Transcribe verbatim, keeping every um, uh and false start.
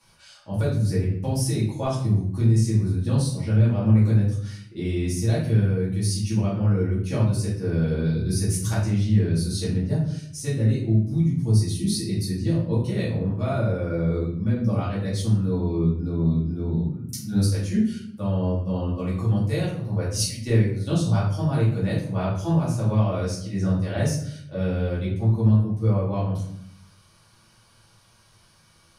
En fait, vous allez penser et croire que vous connaissez vos audiences sans jamais vraiment les connaître. Et c'est là que, que se situe vraiment le, le cœur de cette, euh, de cette stratégie euh, social media, c'est d'aller au bout du processus et de se dire, OK, on va, euh, même dans la rédaction de nos, nos, nos, de nos statuts, dans, dans, dans les commentaires, quand on va discuter avec nos audiences, on va apprendre à les connaître, on va apprendre à savoir euh, ce qui les intéresse, euh, les points communs qu'on peut avoir entre